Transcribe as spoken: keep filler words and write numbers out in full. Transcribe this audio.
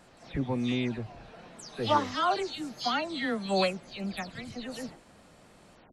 people need to hear. Well, how did you find your voice in country? Because it was